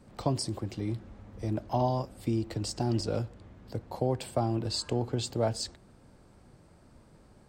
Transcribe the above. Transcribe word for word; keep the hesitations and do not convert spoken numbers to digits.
Consequently, in R v Constanza, the court found a stalker's threats